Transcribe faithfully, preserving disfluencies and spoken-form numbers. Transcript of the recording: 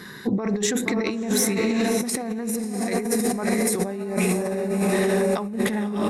وبرضه أشوف كده إيه نفسي مثلًا أنزّل من أجازة ماركت صغير، أو ممكن